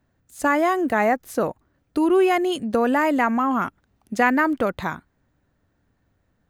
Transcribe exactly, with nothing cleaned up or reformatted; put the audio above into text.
ᱥᱟᱭᱟᱝ ᱜᱟᱭᱟᱛᱥᱚ ᱛᱩᱨᱩᱭ ᱟᱹᱱᱤᱡ ᱫᱚᱞᱟᱭ ᱞᱟᱢᱟᱣᱟᱜ ᱡᱟᱱᱟᱢ ᱴᱚᱴᱷᱟ᱾